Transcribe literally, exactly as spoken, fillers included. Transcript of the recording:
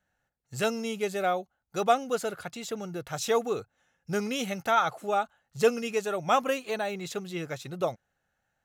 जोंनि गेजेराव गोबां बोसोर खाथि सोमोन्दो थासेयावबो नोंनि हेंथा आखुआ जोंनि गेजेराव माब्रै एना-एनि सोमजिहोगासिनो दं?